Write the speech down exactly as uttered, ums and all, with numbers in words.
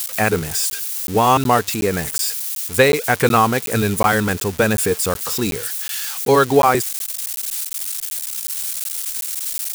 Atomist Juan Martínez. The economic and environmental benefits are clear. Uruguay's